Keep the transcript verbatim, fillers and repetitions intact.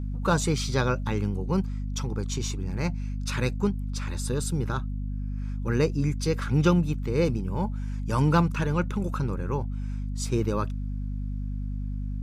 가수의 시작을 알린 곡은 천구백칠십일 년에 잘했군 잘했어였습니다. 원래 일제강점기 때의 민요 영감 타령을 편곡한 노래로 세대와